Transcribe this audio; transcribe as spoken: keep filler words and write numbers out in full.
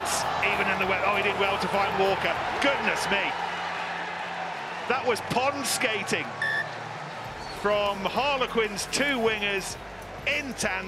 Even in the way, oh, he did well to find Walker. Goodness me. That was pond skating from Harlequins' two wingers in tandem.